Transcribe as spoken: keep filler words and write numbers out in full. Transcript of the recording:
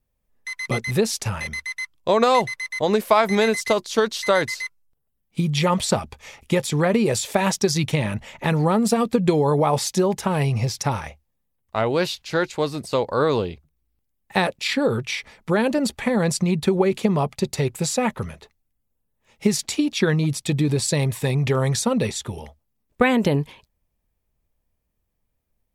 But this time... Oh no! Only five minutes till church starts. He jumps up, gets ready as fast as he can, and runs out the door while still tying his tie. I wish church wasn't so early. At church, Brandon's parents need to wake him up to take the sacrament. His teacher needs to do the same thing during Sunday school. Brandon,